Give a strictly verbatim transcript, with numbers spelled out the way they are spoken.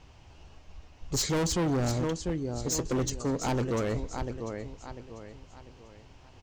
The Slaughter Yard is a political allegory.